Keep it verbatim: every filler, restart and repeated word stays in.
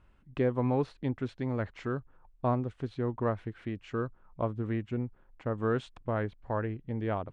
gave a most interesting lecture on the physiographic feature of the region traversed by his party in the autumn.